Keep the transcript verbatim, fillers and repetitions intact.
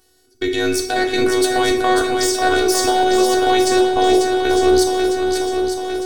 Begins back in Grosse Pointe Park with seven small pointed points.